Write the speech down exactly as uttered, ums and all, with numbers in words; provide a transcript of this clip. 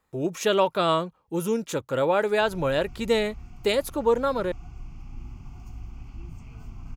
खुबश्या लोकांक अजून चक्रवाड व्याज म्हळ्यार कितें तेंच खबर ना मरे.